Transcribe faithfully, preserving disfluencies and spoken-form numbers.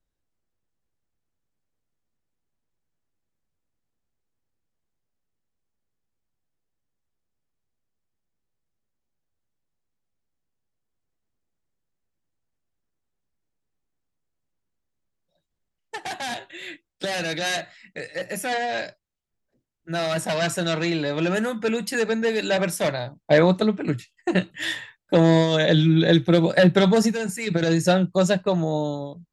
Claro, claro. E- e- Esa, no, esa weá son horrible. Por lo menos un peluche depende de la persona. A mí me gustan los peluches. Como el, el, propo- el propósito en sí, pero si son cosas como